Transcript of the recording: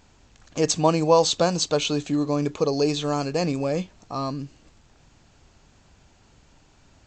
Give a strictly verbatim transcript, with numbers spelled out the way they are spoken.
it's money well spent, especially if you were going to put a laser on it anyway. Um,